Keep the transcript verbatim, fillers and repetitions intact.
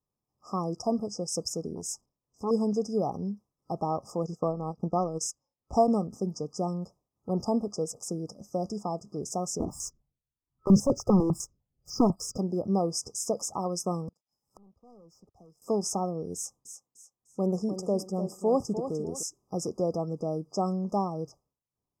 high temperature subsidies, three hundred yuan, about forty-four American dollars, per month in Zhejiang, when temperatures exceed thirty-five degrees Celsius. In such days, shifts can be at most six hours long, and employers should pay full salaries. When the heat goes beyond forty degrees, as it did on the day Zhang died,